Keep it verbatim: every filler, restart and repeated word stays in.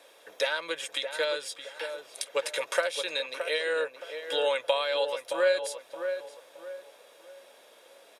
damaged because with the compression in the air blowing by all the threads,